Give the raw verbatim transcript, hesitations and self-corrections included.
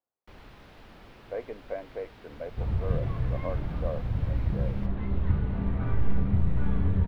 Bacon, pancakes, and maple syrup is a hearty start to any day.